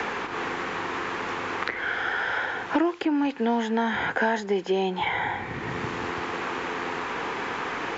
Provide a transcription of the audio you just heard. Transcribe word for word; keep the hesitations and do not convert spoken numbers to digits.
Руки мыть нужно каждый день.